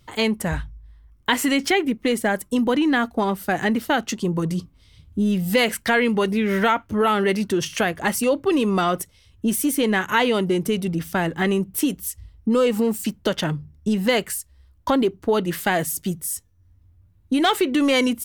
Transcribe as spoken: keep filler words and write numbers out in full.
enter. As they check the place out, in body now come fire and the fire took in body. He vex, carrying body wrap round ready to strike. As he open his mouth, he see say na iron then take do the file and in teeth no even fit touch him. He vex, come they pour the fire spit. You not fit do me anything.